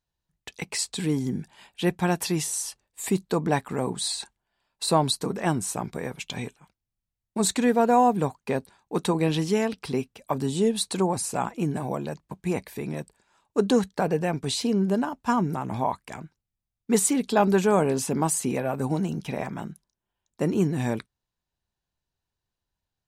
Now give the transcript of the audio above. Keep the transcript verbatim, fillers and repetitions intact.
Extreme, reparatrice Fytto Black Rose, som stod ensam på översta hyllan. Hon skruvade av locket och tog en rejäl klick av det ljust rosa innehållet på pekfingret och duttade den på kinderna, pannan och hakan. Med cirklande rörelse masserade hon in krämen. Den innehöll